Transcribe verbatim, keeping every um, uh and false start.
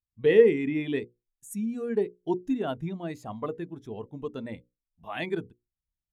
bay ഏരിയയിലെ C E ഒയുടെ ഒത്തിരി അധികമായ ശമ്പളത്തെക്കുറിച്ച് ഓർക്കുമ്പോ തന്നെ ഭയങ്കര